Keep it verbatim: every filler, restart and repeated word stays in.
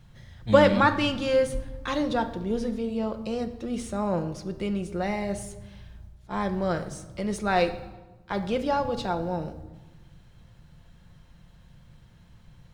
But mm-hmm. my thing is, I didn't drop the music video and three songs within these last five months. And it's like, I give y'all what y'all want.